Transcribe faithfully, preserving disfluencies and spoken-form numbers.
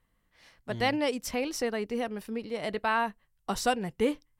Hvordan mm. I talesætter I det her med familie? Er det bare, og sådan er det?